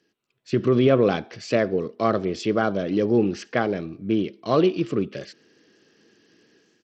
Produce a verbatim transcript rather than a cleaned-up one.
S'hi produïa blat, sègol, ordi, civada, llegums, cànem, vi, oli i fruites.